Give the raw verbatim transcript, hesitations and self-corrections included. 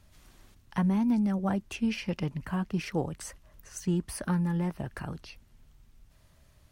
A man in a white t-shirt and khaki shorts sleeps on a leather couch.